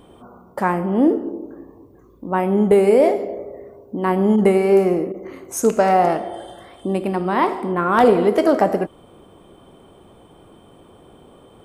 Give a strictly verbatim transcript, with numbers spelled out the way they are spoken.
கண், வண்டு, நண்டு. சூப்பர். இன்னைக்கு நம்ம நாலு எழுத்துக்கள் கற்றுக்கிட்டோம்.